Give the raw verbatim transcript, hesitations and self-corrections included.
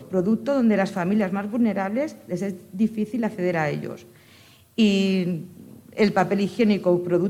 producto donde las familias más vulnerables les es difícil acceder a ellos. Y el papel higiénico, producto